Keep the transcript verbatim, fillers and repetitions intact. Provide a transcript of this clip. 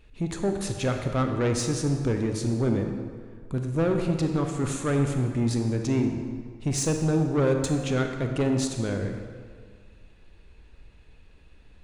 He talked to Jack about races and billiards and women, but though he did not refrain from abusing Nadine, he said no word to Jack against Mary.